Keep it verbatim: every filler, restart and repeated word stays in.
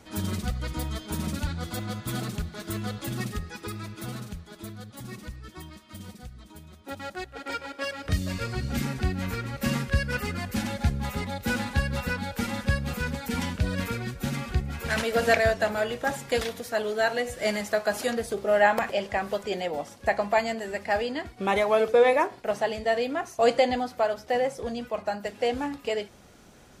Amigos de Río Tamaulipas, qué gusto saludarles en esta ocasión de su programa El Campo Tiene Voz. Te acompañan desde cabina María Guadalupe Vega, Rosalinda Dimas. Hoy tenemos para ustedes un importante tema que